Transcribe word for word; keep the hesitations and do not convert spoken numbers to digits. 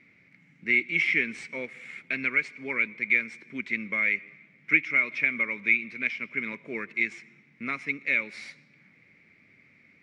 The issuance of an arrest warrant against Putin by pretrial chamber of the International Criminal Court is nothing else